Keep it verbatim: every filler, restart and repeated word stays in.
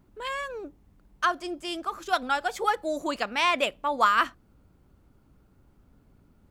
แม่งเอาจริงๆก็ช่วยน้อยก็ช่วยกูคุยกับแม่เด็กปะวะ